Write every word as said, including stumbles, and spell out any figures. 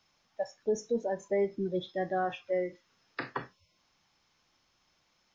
das Christus als Weltenrichter darstellt.